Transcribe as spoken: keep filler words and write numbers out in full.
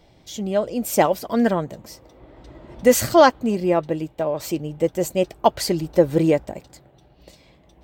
personeel en selfs aanrandings. Dis glad nie rehabilitasie nie, dit is net absolute wreedheid.